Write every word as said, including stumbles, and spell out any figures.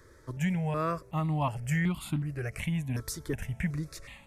Du noir, un noir dur, celui de la crise de la psychiatrie publique,